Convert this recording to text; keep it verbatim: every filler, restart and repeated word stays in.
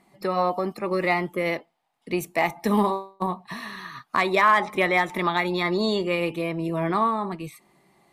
controcorrente rispetto agli altri, alle altre magari mie amiche che mi dicono no, ma che